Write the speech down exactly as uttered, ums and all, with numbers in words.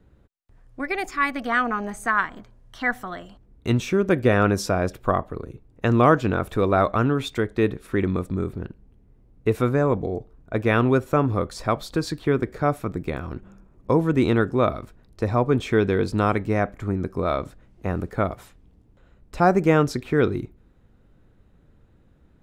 We're going to tie the gown on the side, carefully. Ensure the gown is sized properly and large enough to allow unrestricted freedom of movement. If available, a gown with thumb hooks helps to secure the cuff of the gown over the inner glove to help ensure there is not a gap between the glove and the cuff. Tie the gown securely